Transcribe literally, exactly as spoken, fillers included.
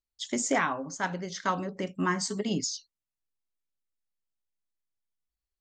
artificial, sabe? Dedicar o meu tempo mais sobre isso.